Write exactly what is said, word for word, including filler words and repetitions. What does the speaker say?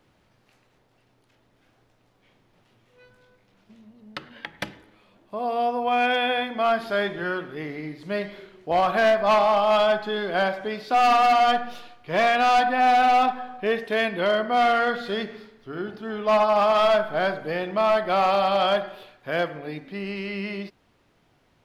Oh, the way my Savior leads me, what have I to ask beside? Can I doubt his tender mercy? Through, through life has been my guide. Heavenly peace